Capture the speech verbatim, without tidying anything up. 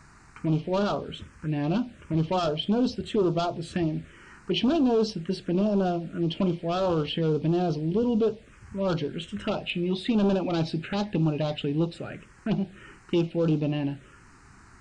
twenty-four hours. Banana, twenty-four hours. Notice the two are about the same. But you might notice that this banana in the twenty-four hours here, the banana is a little bit larger, just a touch. And you'll see in a minute when I subtract them what it actually looks like. Day forty banana.